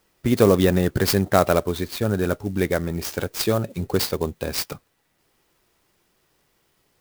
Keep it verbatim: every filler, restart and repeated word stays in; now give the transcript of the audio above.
Pitolo viene presentata la posizione della pubblica amministrazione in questo contesto.